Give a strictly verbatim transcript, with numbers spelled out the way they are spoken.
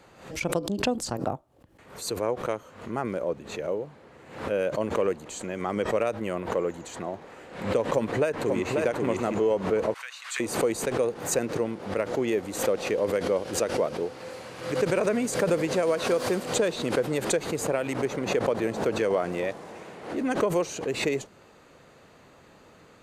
przewodniczącego. W Suwałkach mamy oddział onkologiczny, mamy poradnię onkologiczną. Do kompletu, kompletu jeśli tak można byłoby określić, czyli swoistego centrum brakuje w istocie owego zakładu. Gdyby Rada Miejska dowiedziała się o tym wcześniej, pewnie wcześniej staralibyśmy się podjąć to działanie. Jednakowoż się jeszcze